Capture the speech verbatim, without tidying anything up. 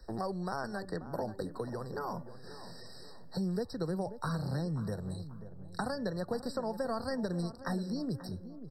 ma umana che rompe i coglioni, no. E invece dovevo arrendermi, arrendermi a quel che sono, ovvero arrendermi ai limiti.